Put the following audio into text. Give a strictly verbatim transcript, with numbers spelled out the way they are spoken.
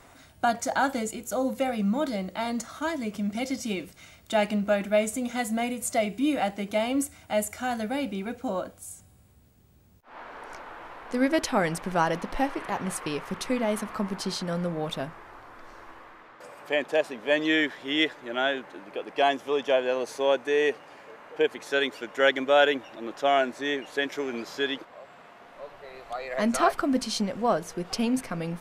But to others it's all very modern and highly competitive. Dragon Boat Racing has made its debut at the Games, as Kyla Raby reports. The River Torrens provided the perfect atmosphere for two days of competition on the water. Fantastic venue here, you know, you've got the Games Village over the other side there. Perfect setting for dragon boating on the Torrens here, central in the city. And tough competition it was, with teams coming